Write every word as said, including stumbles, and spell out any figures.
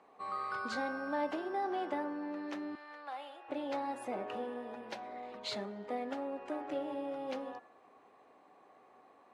जन्मदिनमिदं मयि प्रिया सखे शं तनोतु ते।